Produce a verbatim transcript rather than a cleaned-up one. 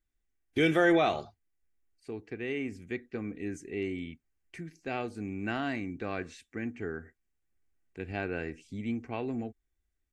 Doing very well. So today's victim is a two thousand nine Dodge Sprinter that had a heating problem.